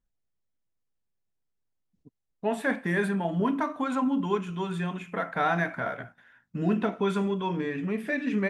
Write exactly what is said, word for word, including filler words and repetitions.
Com certeza, irmão. Muita coisa mudou de doze anos para cá, né, cara? Muita coisa mudou mesmo. Infelizmente.